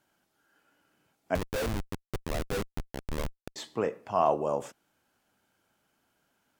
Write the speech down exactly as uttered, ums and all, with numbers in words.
and it's only like they split power wealth.